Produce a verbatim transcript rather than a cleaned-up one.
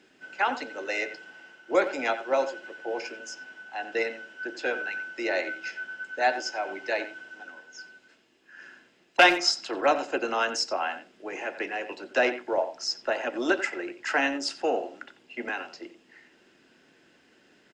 counting the lead, working out the relative proportions, and then determining the age. That is how we date minerals. Thanks to Rutherford and Einstein, we have been able to date rocks. They have literally transformed humanity.